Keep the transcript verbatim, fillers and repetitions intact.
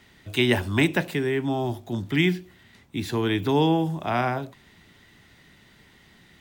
aquellas metas que debemos cumplir y sobre todo a